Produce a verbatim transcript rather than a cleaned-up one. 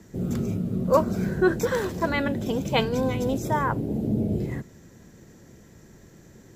โอ้ทำไมมันแข็งๆยังไงไม่ทราบ